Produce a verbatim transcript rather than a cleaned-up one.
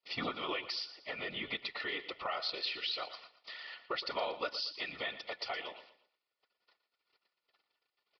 few of the links, and then you get to create the process yourself. First of all, let's invent a title.